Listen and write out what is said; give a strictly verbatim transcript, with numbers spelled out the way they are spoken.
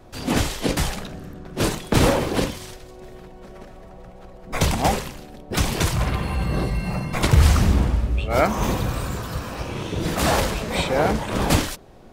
Dobrze. Się.